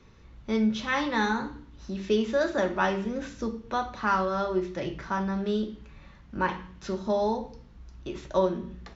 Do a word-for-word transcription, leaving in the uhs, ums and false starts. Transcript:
in China he faces a rising superpower with the economic might to hold its own